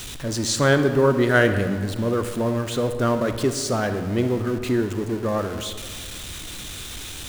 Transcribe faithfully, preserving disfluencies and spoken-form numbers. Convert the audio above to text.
As he slammed the door behind him, his mother flung herself down by Kit's side and mingled her tears with her daughter's.